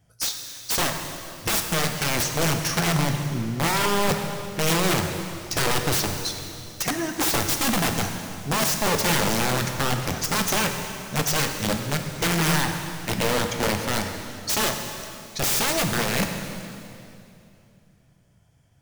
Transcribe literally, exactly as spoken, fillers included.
So, this podcast would have traveled well beyond ten episodes. ten episodes, think about that. Less than ten, the average podcast. That's it. That's it. In that, the hour twenty-five. So, to celebrate,